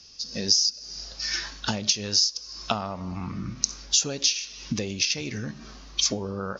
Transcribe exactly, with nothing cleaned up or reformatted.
is I just um, switch the shader for